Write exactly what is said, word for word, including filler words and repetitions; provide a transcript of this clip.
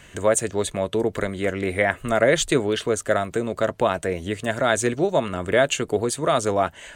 двадцять восьмого туру Прем'єр-ліги. Нарешті вийшли з карантину Карпати. Їхня гра зі Львовом навряд чи когось вразила.